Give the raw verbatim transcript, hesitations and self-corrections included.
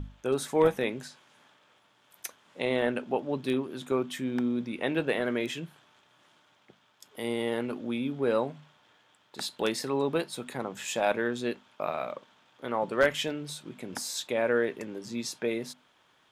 those four things, and what we'll do is go to the end of the animation, and we will displace it a little bit so it kind of shatters it uh, in all directions. We can scatter it in the Z space.